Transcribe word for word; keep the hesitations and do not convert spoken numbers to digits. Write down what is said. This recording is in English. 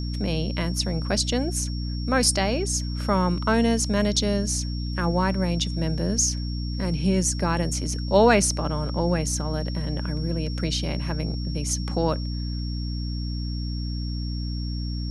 me answering questions, most days, from owners, managers, our wide range of members, and his guidance is always spot on, always solid, and I really appreciate having the support